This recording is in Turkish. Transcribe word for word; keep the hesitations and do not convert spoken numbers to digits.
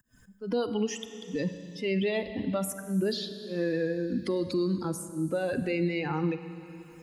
da buluştuk gibi. Çevre baskındır. Doğduğun aslında D N A'nın